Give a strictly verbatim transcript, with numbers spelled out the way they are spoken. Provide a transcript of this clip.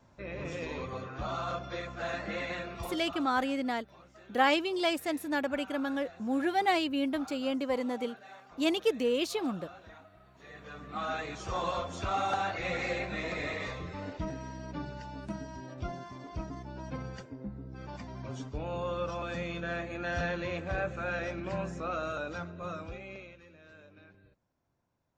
ിലേക്ക് മാറിയതിനാൽ driving licence നടപടിക്രമങ്ങൾ മുഴുവനായി വീണ്ടും ചെയ്യേണ്ടി വരുന്നതിൽ എനിക്ക് ദേഷ്യമുണ്ട്.